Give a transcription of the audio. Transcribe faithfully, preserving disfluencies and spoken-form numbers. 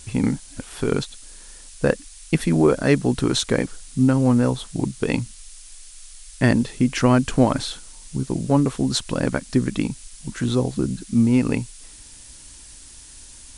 him at first that if he were able to escape, no one else would be. And he tried twice, with a wonderful display of activity, which resulted merely